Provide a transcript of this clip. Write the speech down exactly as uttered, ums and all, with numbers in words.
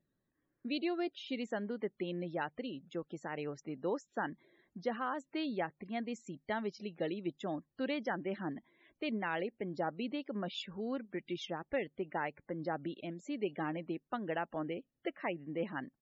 Video ਵਿੱਚ ਸ਼੍ਰੀ ਸੰਧੂ ਤੇ ਤਿੰਨ ਯਾਤਰੀ ਜੋ ਕਿ ਸਾਰੇ ਉਸ ਦੇ ਦੋਸਤ ਸਨ ਜਹਾਜ਼ ਦੇ ਯਾਤਰੀਆਂ ਦੇ ਸੀਟਾਂ ਵਿਚਲੀ ਗਲੀ ਵਿੱਚੋਂ ਤੁਰੇ ਜਾਂਦੇ ਹਨ ਤੇ ਨਾਲੇ ਪੰਜਾਬੀ ਦੇ ਇੱਕ ਮਸ਼ਹੂਰ ਬ੍ਰਿਟਿਸ਼ ਰੈਪਰ ਤੇ ਗਾਇਕ ਪੰਜਾਬੀ ਐਮ ਸੀ ਦੇ ਗਾਣੇ ਦੇ ਭੰਗੜਾ ਪਾਉਂਦੇ ਦਿਖਾਈ ਦਿੰਦੇ ਹਨ।